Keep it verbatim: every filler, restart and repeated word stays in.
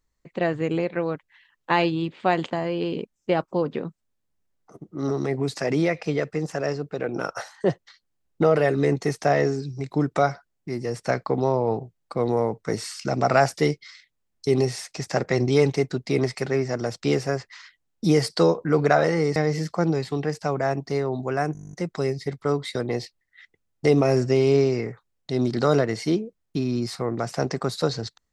detrás del error hay falta de, de apoyo. No me gustaría que ella pensara eso, pero no, no, realmente esta es mi culpa. Ella está como, como, pues la amarraste, tienes que estar pendiente, tú tienes que revisar las piezas. Y esto, lo grave de eso, a veces cuando es un restaurante o un volante, pueden ser producciones de más de, de mil dólares, ¿sí? Y son bastante costosas.